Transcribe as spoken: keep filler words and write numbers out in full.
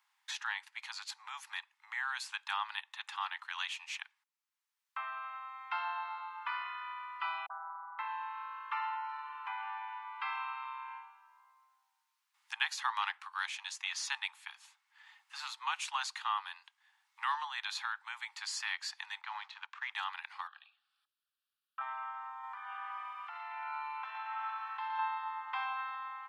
strength because its movement mirrors the dominant tectonic relationship. The next harmonic progression is the ascending fifth. This is much less common. Normally it is heard moving to six and then going to the predominant harmony.